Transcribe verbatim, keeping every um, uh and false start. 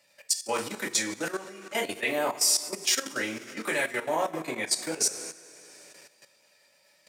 Well, you could do literally anything else. With TrueGreen, you could have your lawn looking as good as